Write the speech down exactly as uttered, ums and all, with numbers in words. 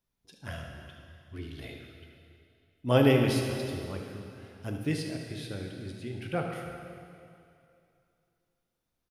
and relived. My name is Sebastian Michael, and this episode is the introduction.